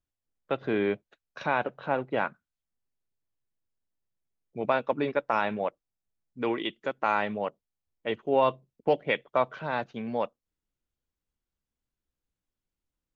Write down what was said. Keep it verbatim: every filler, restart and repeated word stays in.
ก็คือฆ่าฆ่าทุกอย่างหมู่บ้านกอบลินก็ตายหมดดูอิดก็ตายหมดไอ้พวกพวกเห็ดก็ฆ่าทิ้งหมด